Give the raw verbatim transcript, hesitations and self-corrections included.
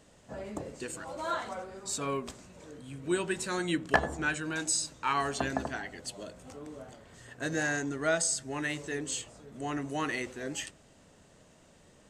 different. So you will be telling you both measurements, ours and the packets, but and then the rest one eighth inch, one and one eighth inch.